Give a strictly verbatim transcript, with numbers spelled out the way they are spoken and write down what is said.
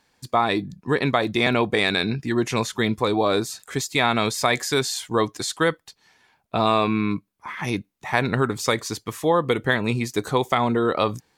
by written by Dan O'Bannon. The original screenplay was. Cristiano Seixas wrote the script. Um, I hadn't heard of Seixas before, but apparently he's the co-founder of